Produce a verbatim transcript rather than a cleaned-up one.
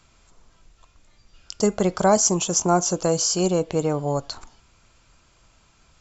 ты прекрасен шестнадцатая серия перевод